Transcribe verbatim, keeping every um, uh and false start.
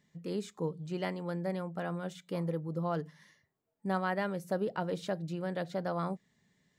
देश को जिला निबंधन एवं परामर्श केंद्र बुधौल नवादा में सभी आवश्यक जीवन रक्षा दवाओं